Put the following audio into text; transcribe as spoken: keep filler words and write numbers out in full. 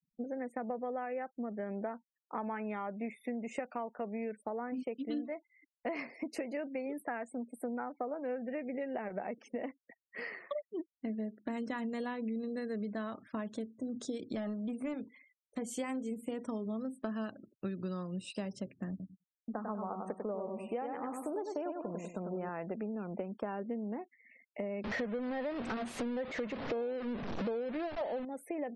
mesela babalar yapmadığında aman ya düşsün düşe kalka büyür falan şeklinde çocuğu beyin sarsıntısından falan öldürebilirler belki de. Evet, bence anneler gününde de bir daha fark ettim ki yani bizim taşıyan cinsiyet olmamız daha uygun olmuş gerçekten. Daha, daha mantıklı olmuş. Yani, yani aslında şey okumuştum bir yerde, bilmiyorum denk geldin mi? Ee, kadınların aslında çocuk doğur, doğuruyor olmasıyla